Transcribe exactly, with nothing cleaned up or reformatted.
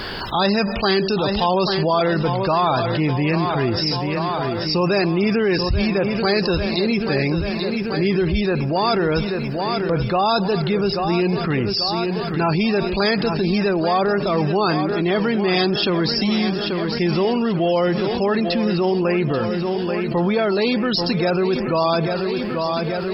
I have planted, Apollos watered, but God gave the increase. So then neither is he that planteth anything, neither he that watereth, but God that giveth the increase. Now he that planteth and he that watereth are one, and every man shall receive his own reward according to his own labor. For we are laborers together with God.